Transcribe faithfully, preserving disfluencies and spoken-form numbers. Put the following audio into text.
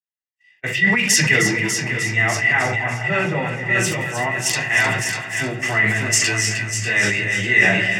A few weeks ago, we were pointing out how unheard of it is for France to have four prime ministers daily a year,